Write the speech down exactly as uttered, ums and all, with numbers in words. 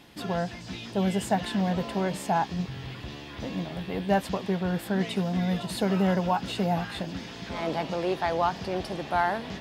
Where there was a section where the tourists sat, and you know, that's what we were referred to when we were just sort of there to watch the action. And I believe I walked into the bar